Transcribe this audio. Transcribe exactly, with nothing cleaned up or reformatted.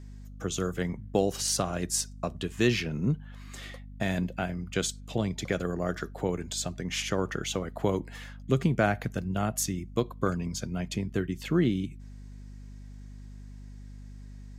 preserving both sides of division. And I'm just pulling together a larger quote into something shorter. So I quote, looking back at the Nazi book burnings in nineteen thirty-three,